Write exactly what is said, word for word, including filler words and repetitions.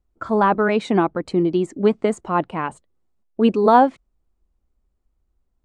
collaboration opportunities with this podcast. We'd love